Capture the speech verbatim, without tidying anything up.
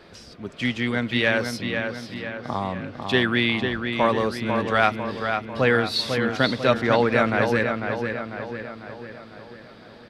with Juju, M V S, um, Jay Reed, Reed, Carlos, and then the draft, draft players, players from Trent McDuffie all the way down to Isaiah.